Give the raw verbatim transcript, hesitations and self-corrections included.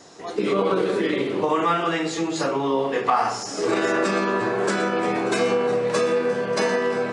Como hermano, dense un saludo de paz.